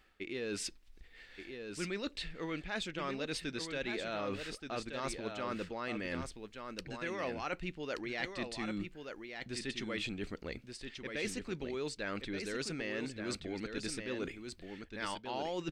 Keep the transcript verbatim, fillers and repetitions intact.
is is when we looked, or when Pastor John when led us through the study of, through the of the Gospel of John the Blind Man, the John, the blind there were a lot of people that reacted to that the situation differently. The situation it basically boils down to is there is a man who was born with a disability. Now, all the